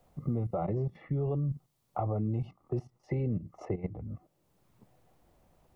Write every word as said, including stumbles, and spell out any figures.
Beweise führen, aber nicht bis zehn zählen.